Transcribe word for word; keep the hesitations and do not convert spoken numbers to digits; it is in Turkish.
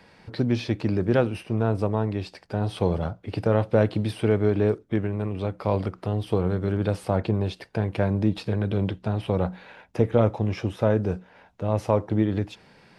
bir şekilde biraz üstünden zaman geçtikten sonra iki taraf belki bir süre böyle birbirinden uzak kaldıktan sonra ve böyle biraz sakinleştikten kendi içlerine döndükten sonra tekrar konuşulsaydı daha sağlıklı bir iletişim